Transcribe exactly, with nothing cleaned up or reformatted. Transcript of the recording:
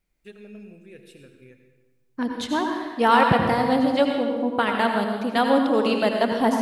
मुझे तो मतलब मूवी अच्छी लग रही है। अच्छा। यार पता है वैसे जो कुंग फू पांडा वन थी ना वो थोड़ी मतलब हंस